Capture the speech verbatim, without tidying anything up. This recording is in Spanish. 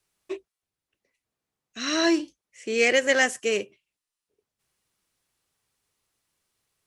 Ay, si eres de las que